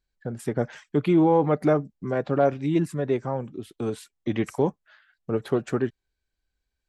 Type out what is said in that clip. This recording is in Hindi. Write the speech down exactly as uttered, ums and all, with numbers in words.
चंद्रशेखर, क्योंकि वो मतलब मैं थोड़ा रील्स में देखा हूँ उस, उस एडिट को, मतलब छो, छोटे